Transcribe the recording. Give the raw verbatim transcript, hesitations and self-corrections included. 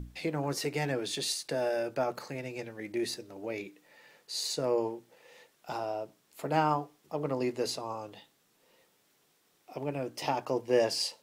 you know, once again, it was just uh, about cleaning it and reducing the weight. So uh, for now, I'm going to leave this on. I'm going to tackle this